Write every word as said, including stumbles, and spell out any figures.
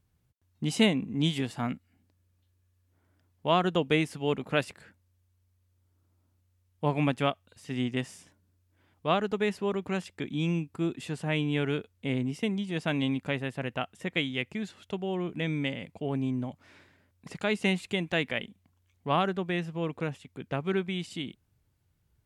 にせんにじゅうさんワールドベースボールクラシック。おはこんばんちは、スリーです。ワールドベースボールクラシックインク主催による、えー、にせんにじゅうさんねんに開催された世界野球ソフトボール連盟公認の世界選手権大会ワールドベースボールクラシック ダブリュービーシー